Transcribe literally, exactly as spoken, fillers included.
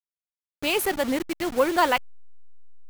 பேசுறத நிறுத்திட்டு ஒழுங்கா லைன்